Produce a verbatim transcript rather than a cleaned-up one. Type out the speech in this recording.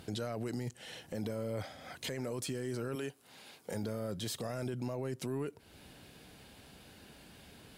job with me, and uh, came to O T As early and uh, just grinded my way through it.